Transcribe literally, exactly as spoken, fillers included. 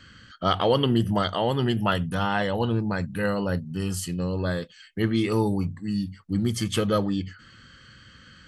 Uh, I want to meet my I want to meet my guy. I want to meet my girl like this, you know, like maybe oh we we we meet each other, we